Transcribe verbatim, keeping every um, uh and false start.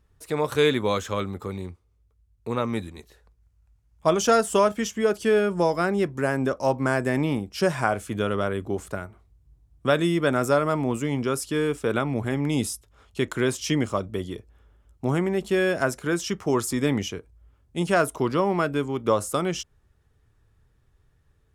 که ما خیلی باهاش حال میکنیم. اونم میدونید. حالا شاید سوال پیش بیاد که واقعا یه برند آب معدنی چه حرفی داره برای گفتن. ولی به نظر من موضوع اینجاست که فعلا مهم نیست که کرس چی میخواد بگه. مهم اینه که از کرس چی پرسیده میشه. این که از کجا اومده و داستانش.